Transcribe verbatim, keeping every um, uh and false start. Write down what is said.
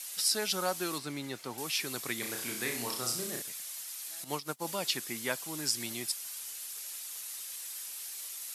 Все ж радує розуміння того, що неприємних людей можна змінити. Можна побачити, як вони змінюють